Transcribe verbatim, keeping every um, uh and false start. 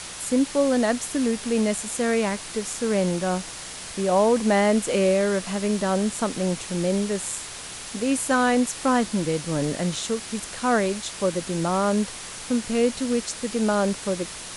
simple and absolutely necessary act of surrender, the old man's air of having done something tremendous. These signs frightened Edwin and shook his courage for the demand compared to which the demand for the